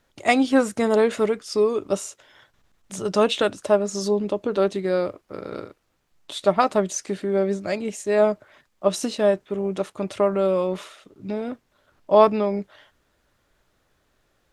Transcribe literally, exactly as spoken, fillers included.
Eigentlich ist es generell verrückt so, was Deutschland ist teilweise so ein doppeldeutiger äh, Staat, habe ich das Gefühl, weil wir sind eigentlich sehr auf Sicherheit beruht, auf Kontrolle, auf, ne, Ordnung.